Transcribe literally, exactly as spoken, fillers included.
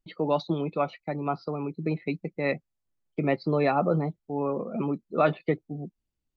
que eu gosto muito, eu acho que a animação é muito bem feita, que é Kimetsu no Yaiba, né? Tipo, é muito, eu acho que é tipo,